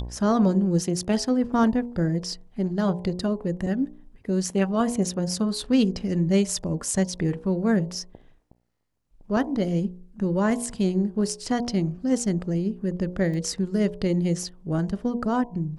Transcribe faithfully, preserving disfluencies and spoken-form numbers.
Solomon was especially fond of birds and loved to talk with them because their voices were so sweet and they spoke such beautiful words. One day, the wise king was chatting pleasantly with the birds who lived in his wonderful garden.